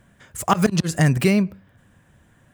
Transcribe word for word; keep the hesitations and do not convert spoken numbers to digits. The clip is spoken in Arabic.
في افنجرز اند جيم